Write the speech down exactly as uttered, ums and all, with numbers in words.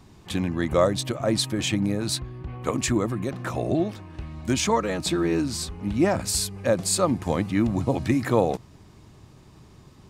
In regards to ice fishing is, don't you ever get cold? The short answer is yes, at some point you will be cold.